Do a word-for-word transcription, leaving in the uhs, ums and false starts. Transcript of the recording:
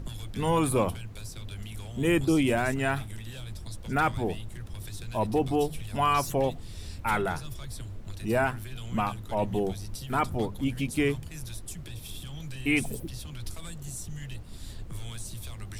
n'ụzọ na-edoghị anya napụ ọbụbụ nwaafọ ala ya ma ọ bụ napụ ikike